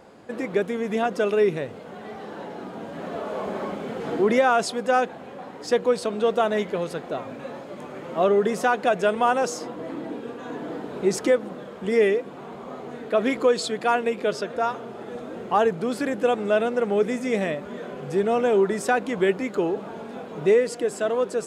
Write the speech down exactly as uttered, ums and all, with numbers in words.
राजनीतिक गतिविधियां चल रही है। उड़िया अस्मिता से कोई समझौता नहीं हो सकता और उड़ीसा का जनमानस इसके लिए कभी कोई स्वीकार नहीं कर सकता। और दूसरी तरफ नरेंद्र मोदी जी हैं जिन्होंने उड़ीसा की बेटी को देश के सर्वोच्च